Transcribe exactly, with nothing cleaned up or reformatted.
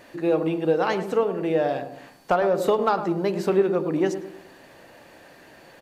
அப்படிங்கிறது தான் இஸ்ரோவினுடைய தலைவர் சோம்நாத் இன்னைக்கு சொல்லியிருக்கக்கூடிய